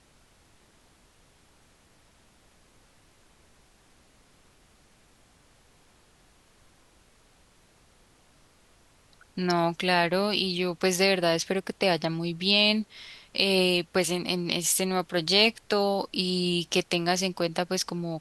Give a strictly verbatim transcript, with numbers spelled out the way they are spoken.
No, claro, y yo pues de verdad espero que te vaya muy bien, eh, pues en, en este nuevo proyecto y que tengas en cuenta pues como